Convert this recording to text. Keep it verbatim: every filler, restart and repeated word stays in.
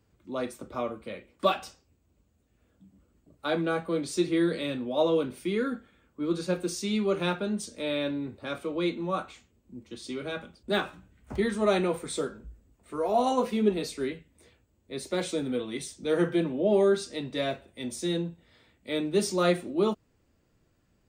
lights the powder keg. But I'm not going to sit here and wallow in fear. We will just have to see what happens and have to wait and watch. Just see what happens. Now, here's what I know for certain. For all of human history, especially in the Middle East, there have been wars and death and sin, and this life will